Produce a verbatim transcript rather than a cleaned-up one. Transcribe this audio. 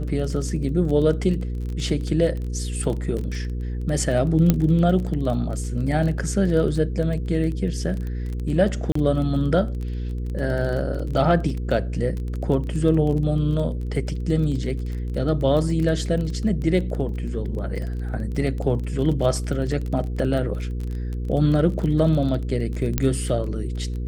piyasası gibi volatil bir şekilde sokuyormuş. Mesela bunu, bunları kullanmazsın. Yani kısaca özetlemek gerekirse ilaç kullanımında e, daha dikkatli, kortizol hormonunu tetiklemeyecek ya da bazı ilaçların içinde direkt kortizol var yani. Hani direkt kortizolu bastıracak maddeler var. Onları kullanmamak gerekiyor göz sağlığı için.